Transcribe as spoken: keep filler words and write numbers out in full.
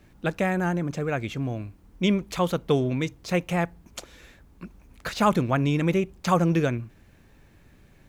แล้วแก้หน้าเนี่ยมันใช้เวลากี่ชั่วโมงนี่เช่าสตูไม่ใช่แค่เช่าถึงวันนี้นะไม่ได้เช่าทั้งเดือน